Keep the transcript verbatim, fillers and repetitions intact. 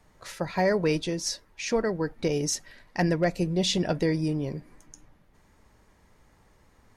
for higher wages, shorter workdays, and the recognition of their union.